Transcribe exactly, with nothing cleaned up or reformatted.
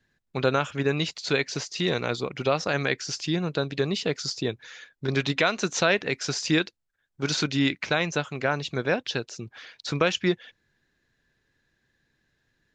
und danach wieder nicht zu existieren. Also du darfst einmal existieren und dann wieder nicht existieren. Wenn du die ganze Zeit existiert, würdest du die kleinen Sachen gar nicht mehr wertschätzen. Zum Beispiel,